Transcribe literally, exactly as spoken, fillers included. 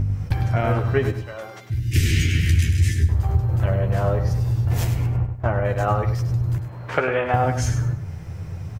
Uh, previous round. Alright, Alex. Alright, Alex. Put it in, Alex.